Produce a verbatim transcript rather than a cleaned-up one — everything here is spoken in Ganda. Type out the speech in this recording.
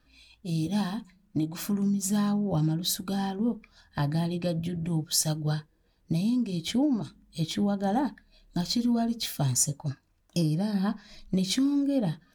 era ne gufulumizaawo amalusu gaalwo agaali gajjudde obusagwa naye ng'ekyuma ekiwagala nga kiri wali kifanseko era ne kyongera